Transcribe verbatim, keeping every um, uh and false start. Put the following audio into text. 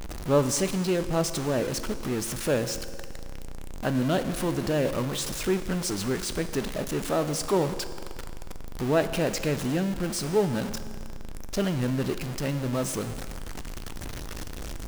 Well, the second year passed away as quickly as the first, and the night before the day on which the three princes were expected at their father's court, the White Cat gave the young prince a walnut, telling him that it contained the muslin.